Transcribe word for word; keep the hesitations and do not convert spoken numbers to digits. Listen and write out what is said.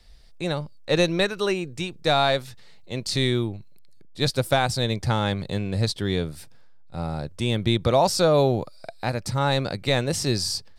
you know, an admittedly deep dive into just a fascinating time in the history of uh, D M B, but also at a time, again, this is